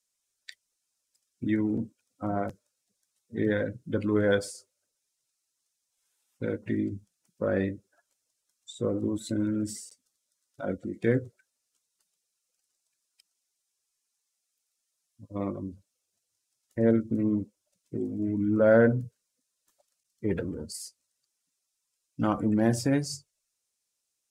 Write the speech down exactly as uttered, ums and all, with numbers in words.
U R A W S Certified Solutions Architect. Um, help me to learn A W S. Now in message,